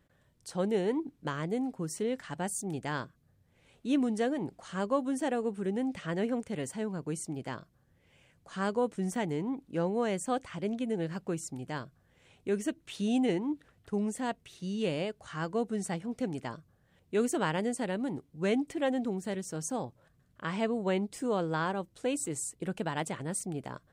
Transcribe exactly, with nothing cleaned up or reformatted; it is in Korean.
저는 많은 곳을 가봤습니다. 이 문장은 과거 분사라고 부르는 단어 형태를 사용하고 있습니다. 과거 분사는 영어에서 다른 기능을 갖고 있습니다. 여기서 be는 동사 be의 과거 분사 형태입니다. 여기서 말하는 사람은 went라는 동사를 써서 I have went to a lot of places 이렇게 말하지 않았습니다.